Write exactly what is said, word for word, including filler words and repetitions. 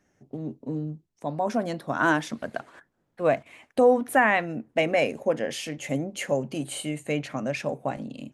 嗯嗯，防暴少年团啊什么的，对，都在北美或者是全球地区非常的受欢迎。